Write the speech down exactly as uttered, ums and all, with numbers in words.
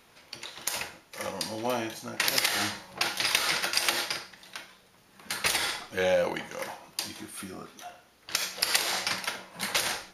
I don't know why it's not testing. There we go. You can feel it.